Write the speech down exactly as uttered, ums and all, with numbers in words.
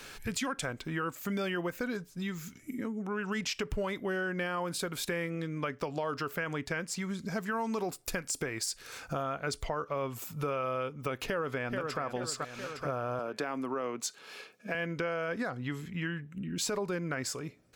It's your tent. You're familiar with it. It's, you've you know, reached a point where now, instead of staying in like the larger family tents, you have your own little tent space uh, as part of the the caravan, caravan that travels caravan, uh, down the roads. And uh, yeah, you've you're you're settled in nicely.